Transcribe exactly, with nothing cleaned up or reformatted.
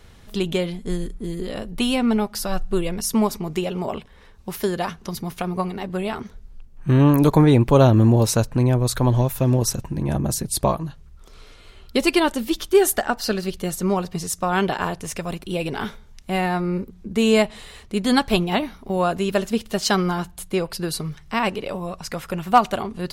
Det ligger i, i det, men också att börja med små, små delmål och fira de små framgångarna i början. Mm, då kommer vi in på det här med målsättningar. Vad ska man ha för målsättningar med sitt sparande? Jag tycker att det viktigaste, absolut viktigaste målet med sitt sparande är att det ska vara ditt egna. Det, det är dina pengar och det är väldigt viktigt att känna att det är också du som äger det och ska kunna förvalta dem